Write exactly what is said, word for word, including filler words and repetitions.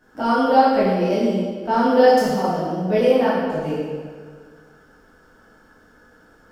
ಕಾಂಗ್ರಾ ಕಣಿವೆಯಲ್ಲಿ ಕಾಂಗ್ರಾ ಚಹಾವನ್ನು ಬೆಳೆಯಲಾಗುತ್ತದೆ.